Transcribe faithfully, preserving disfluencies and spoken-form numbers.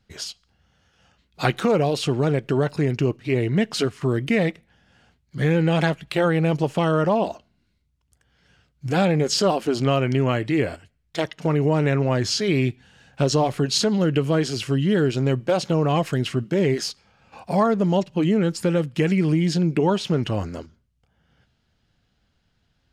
I could also run it directly into a P A mixer for a gig and not have to carry an amplifier at all. That in itself is not a new idea. Tech twenty-one N Y C has offered similar devices for years, and their best-known offerings for bass are the multiple units that have Geddy Lee's endorsement on them.